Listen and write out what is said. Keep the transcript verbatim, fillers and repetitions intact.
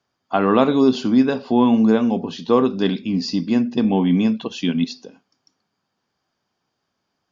A lo largo de su vida fue un gran opositor del incipiente movimiento sionista.